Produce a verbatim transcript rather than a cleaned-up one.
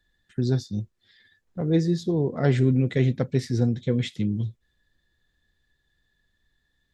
coisas assim. Talvez isso ajude no que a gente está precisando, que é um estímulo.